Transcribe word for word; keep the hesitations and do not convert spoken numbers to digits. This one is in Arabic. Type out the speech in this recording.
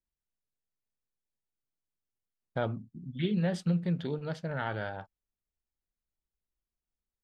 طب ليه الناس ممكن تقول مثلا على